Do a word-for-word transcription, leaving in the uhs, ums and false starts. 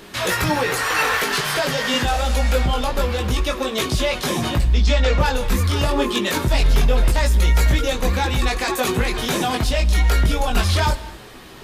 Kaja jina langu mbemo labda uliandike kwenye cheki. Ni general ukisikia wengine feki. Don't test me, speed yangu kali inakata breki. Na wacheki, kiwa na sharp